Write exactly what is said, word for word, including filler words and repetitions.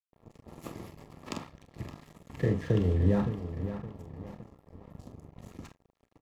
这次也一样